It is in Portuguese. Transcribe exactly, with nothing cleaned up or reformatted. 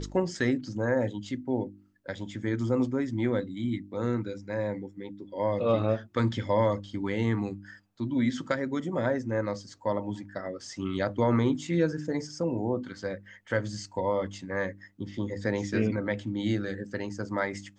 os conceitos, né? A gente, pô, a gente veio dos anos dois mil ali, bandas, né? Movimento rock, Aham. punk rock, o emo, tudo isso carregou demais, né? Nossa escola musical, assim. E atualmente as referências são outras, é Travis Scott, né? Enfim, referências, né? Sim. Mac Miller, referências mais, tipo,